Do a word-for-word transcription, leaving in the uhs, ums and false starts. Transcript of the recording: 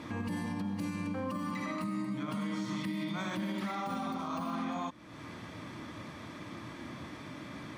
열심을 다하여